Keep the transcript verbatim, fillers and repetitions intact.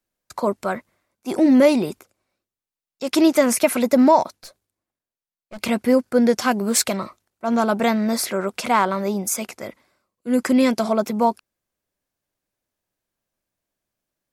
korpar. Det är omöjligt. Jag kan inte ens skaffa lite mat. Jag kröp ihop under taggbuskarna, bland alla brännässlor och krälande insekter. Och nu kunde jag inte hålla tillbaka.